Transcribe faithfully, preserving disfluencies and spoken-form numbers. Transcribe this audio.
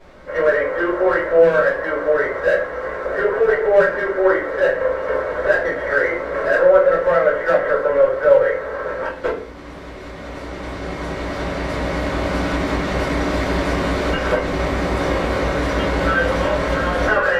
two forty-four and two forty-six. two forty-four and two forty-six, second Street. Everyone's in front of the structure from those buildings.